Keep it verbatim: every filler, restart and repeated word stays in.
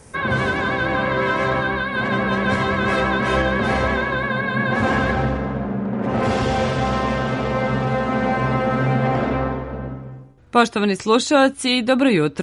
Poštovani slušalci, dobro jutro.